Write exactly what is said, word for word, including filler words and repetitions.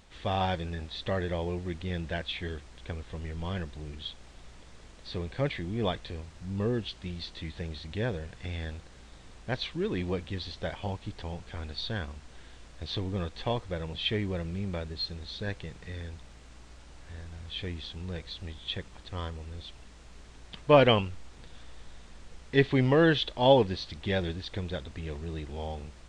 five and then start it all over again, that's your coming from your minor blues. So in country, we like to merge these two things together, and that's really what gives us that honky-tonk kind of sound. And so we're going to talk about it. I'm going to show you what I mean by this in a second, and and I'll show you some licks. Let me check my time on this. But um, if we merged all of this together, this comes out to be a really long